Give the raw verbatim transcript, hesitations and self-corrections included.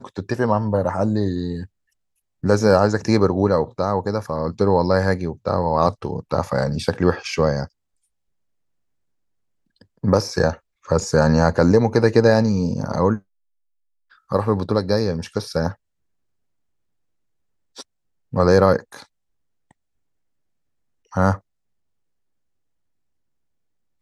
كنت اتفق معاه امبارح، قال لي لازم عايزك تيجي برجولة وبتاع وكده، فقلت له والله هاجي وبتاع وقعدت وبتاع، فيعني شكلي وحش شوية يعني. بس يعني بس يعني هكلمه كده كده يعني، اقول هروح له البطولة الجاية، مش قصة يعني. ولا ايه رأيك؟ ها؟